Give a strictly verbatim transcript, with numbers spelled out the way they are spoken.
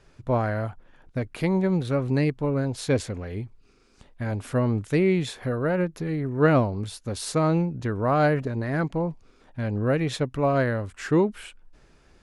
Empire, the kingdoms of Naples and Sicily, and from these hereditary realms the son derived an ample and ready supply of troops,